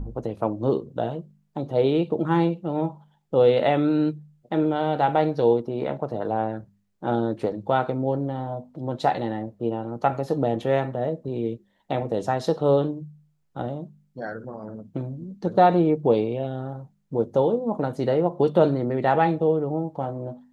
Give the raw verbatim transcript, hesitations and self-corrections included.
có thể phòng ngự đấy, anh thấy cũng hay đúng không? Rồi em em ờ, đá banh rồi thì em có thể là ờ, chuyển qua cái môn ờ, môn chạy này này thì là nó tăng cái sức bền cho em đấy, thì em có thể dai sức hơn đấy. Dạ đúng rồi. Ừ. Thực ra thì buổi ờ, buổi tối hoặc là gì đấy hoặc cuối tuần thì mới đá banh thôi đúng không, còn